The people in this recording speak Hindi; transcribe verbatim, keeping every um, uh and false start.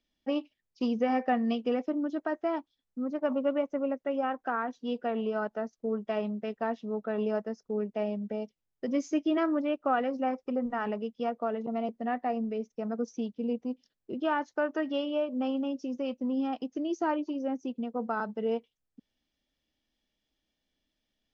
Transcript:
सारी चीजें हैं करने के लिए। फिर मुझे पता है, मुझे कभी कभी ऐसे भी लगता है यार काश ये कर लिया होता स्कूल टाइम पे, काश वो कर लिया होता स्कूल टाइम पे। तो जिससे कि ना मुझे कॉलेज लाइफ के लिए ना लगे कि यार कॉलेज में मैंने इतना टाइम वेस्ट किया, मैं कुछ सीख ही ली थी। क्योंकि आजकल तो यही है, नई नई चीजें इतनी है, इतनी सारी चीजें हैं सीखने को, बाप रे।